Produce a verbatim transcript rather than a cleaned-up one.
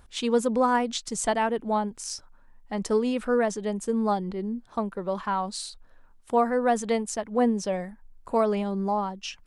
She was obliged to set out at once, and to leave her residence in London, Hunkerville House, for her residence at Windsor, Corleone Lodge.